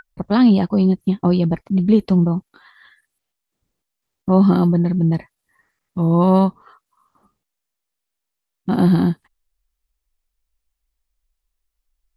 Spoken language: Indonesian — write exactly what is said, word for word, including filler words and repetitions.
Pelangi aku ingatnya. Oh iya berarti di Belitung dong. Oh heeh, bener-bener. Oh heeh, heeh.